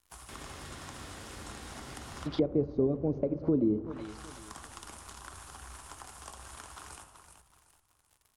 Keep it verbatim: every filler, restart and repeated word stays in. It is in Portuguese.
que a pessoa consegue escolher.